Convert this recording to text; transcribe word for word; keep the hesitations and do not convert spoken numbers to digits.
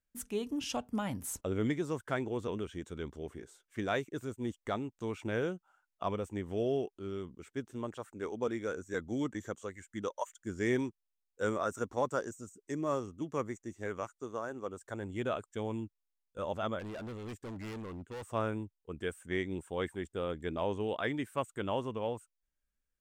gegen Schott Mainz. Also für mich ist das kein großer Unterschied zu den Profis. Vielleicht ist es nicht ganz so schnell, aber das Niveau äh, Spitzenmannschaften der Oberliga ist sehr gut. Ich habe solche Spiele oft gesehen. Äh, als Reporter ist es immer super wichtig, hellwach zu sein, weil es kann in jeder Aktion äh, auf einmal in die andere Richtung gehen und ein Tor fallen. Und deswegen freue ich mich da genauso, eigentlich fast genauso drauf,